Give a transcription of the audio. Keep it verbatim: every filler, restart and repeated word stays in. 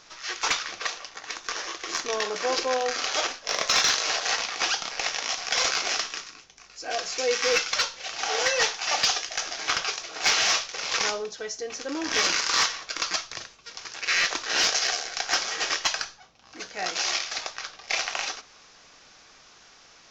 smaller bubble. So that's sweeping. Roll and twist into the moulding. Okay.